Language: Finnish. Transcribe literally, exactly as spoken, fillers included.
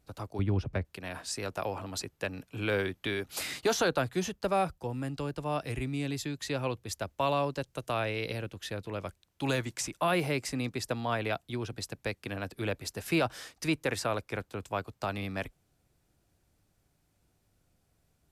Taku Juuso Pekkinen ja sieltä ohjelma sitten löytyy. Jos on jotain kysyttävää, kommentoitavaa, erimielisyyksiä, haluat pistää palautetta tai ehdotuksia tuleva, tuleviksi aiheiksi, niin pistä mailia juuso piste pekkinen ät yle piste fi. Twitterissä allekirjoittanut vaikuttaa nimimerkki